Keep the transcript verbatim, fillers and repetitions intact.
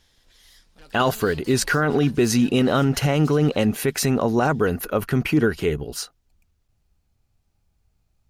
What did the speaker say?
Alfred is currently busy in untangling and fixing a labyrinth of computer cables.